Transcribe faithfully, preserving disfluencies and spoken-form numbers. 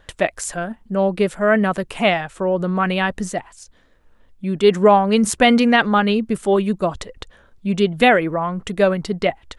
to vex her, nor give her another care for all the money I possess. You did wrong in spending that money before you got it. You did very wrong to go into debt.